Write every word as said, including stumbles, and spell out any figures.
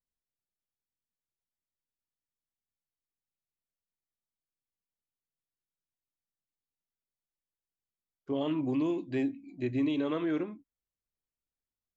Şu an bunu de- dediğine inanamıyorum.